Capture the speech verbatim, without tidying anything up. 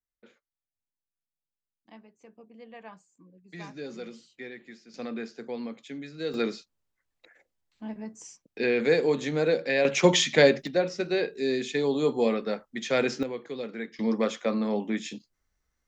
Evet, yapabilirler aslında. Güzel Biz de yazarız fikirmiş. gerekirse sana destek olmak için. Biz de yazarız. Evet. Ee, ve o CİMER'e eğer çok şikayet giderse de e, şey oluyor bu arada. Bir çaresine bakıyorlar direkt Cumhurbaşkanlığı olduğu için.